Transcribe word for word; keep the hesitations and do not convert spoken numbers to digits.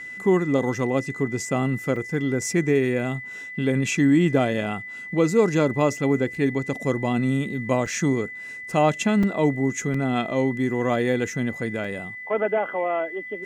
کورد لە ڕۆژهەڵاتی کوردستان فەرتر لە سێ دەیە لە نشیویدایە و زۆر جار باس لەوە دەکرێت بۆتە قوربانی باشوور تا چەند ئەو بووچوونە ئەو بیرۆڕایە لە شوێنی خۆیدایە. خۆی بەداخەوە